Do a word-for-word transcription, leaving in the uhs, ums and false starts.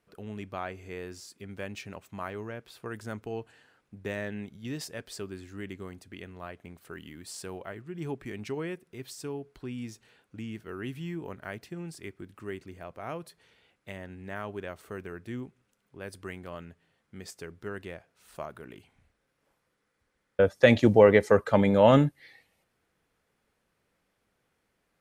only by his invention of myoreps, for example, then this episode is really going to be enlightening for you. So I really hope you enjoy it. If so, please leave a review on iTunes. It would greatly help out. And now, without further ado, let's bring on Mister Børge Fagerli. Uh, thank you, Børge, for coming on.